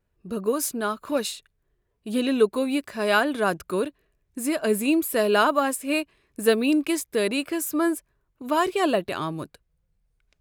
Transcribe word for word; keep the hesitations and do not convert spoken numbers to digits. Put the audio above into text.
بہٕ گوس ناخۄش ییٚلہ لوٗکو یہ خیال رد کوٚر ز عظیم سیلاب آسہے زمین کس تٲریخس منٛز واریاہ لٹہ آمت۔